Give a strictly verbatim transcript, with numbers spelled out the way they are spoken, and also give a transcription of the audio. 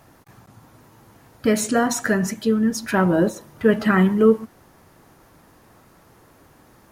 Tesla's consecutiveness travels to a time loop.